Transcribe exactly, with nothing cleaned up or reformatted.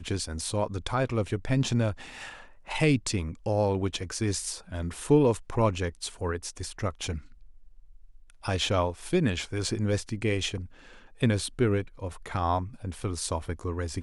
and sought the title of your pensioner, hating all which exists and full of projects for its destruction. I shall finish this investigation in a spirit of calm and philosophical resignation.